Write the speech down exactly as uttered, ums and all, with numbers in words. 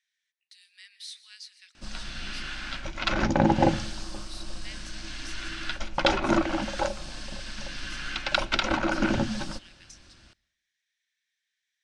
de même soit se faire confiance.